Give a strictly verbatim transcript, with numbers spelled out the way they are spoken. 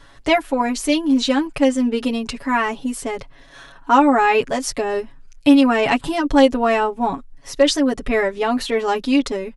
Therefore, seeing his young cousin beginning to cry, he said, "All right, let's go. Anyway, I can't play the way I want, especially with a pair of youngsters like you two."